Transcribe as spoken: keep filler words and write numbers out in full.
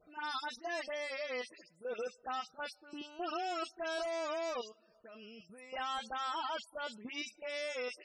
नाज़े का खत्म करो, कम ज़्यादा सभी के